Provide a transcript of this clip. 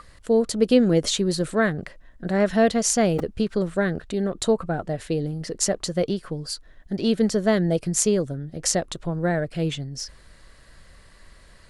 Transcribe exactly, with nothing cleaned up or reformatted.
For, to begin with, she was of rank, and I have heard her say that people of rank do not talk about their feelings except to their equals, and even to them they conceal them, except upon rare occasions.